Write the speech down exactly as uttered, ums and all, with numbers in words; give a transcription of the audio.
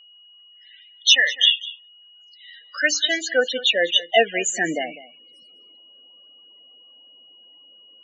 Church. Christians go to church every Sunday.